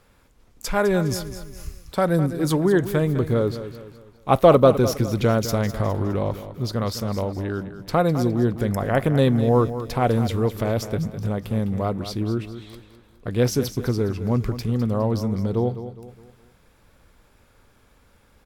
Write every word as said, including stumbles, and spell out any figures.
Tight ends, tight ends is a weird thing because I thought about this because the Giants signed Kyle Rudolph. This is going to sound all weird. Tight ends is a weird thing. Like, I can name more tight ends real fast than, than I can wide receivers. I guess it's because there's one per team and they're always in the middle.